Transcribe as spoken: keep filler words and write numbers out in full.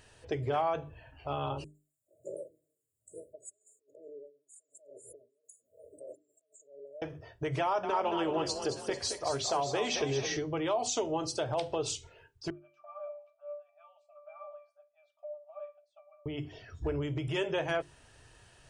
to God. Uh, that God not only wants to fix our salvation issue, but He also wants to help us through the trials, the hills and the valleys that is called life. And so when we, when we begin to have